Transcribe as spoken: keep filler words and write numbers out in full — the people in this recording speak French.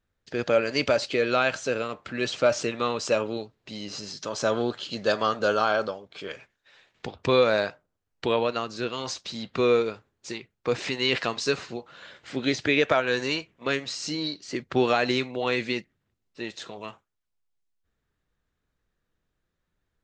Par le nez parce que l'air se rend plus facilement au cerveau. Puis c'est ton cerveau qui demande de l'air, donc euh, pour pas euh, pour avoir d'endurance puis pas tu sais, pas finir comme ça, faut faut respirer par le nez, même si c'est pour aller moins vite. Tu sais, tu comprends?